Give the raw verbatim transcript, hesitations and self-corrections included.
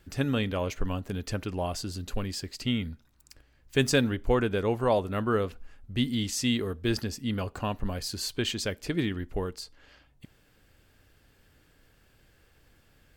ten million dollars per month in attempted losses in twenty sixteen. FinCEN reported that overall the number of B E C, or Business Email Compromise Suspicious Activity reports,